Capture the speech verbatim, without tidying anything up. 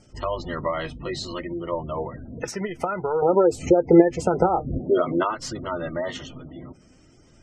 hotels nearby, places like in the middle of nowhere. It's gonna be fine, bro. Remember, I strapped the mattress on top. Dude, I'm not sleeping on that mattress with you.